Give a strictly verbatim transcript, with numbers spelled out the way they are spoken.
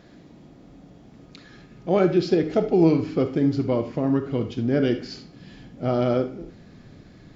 I want to just say a couple of uh, things about pharmacogenetics. Uh,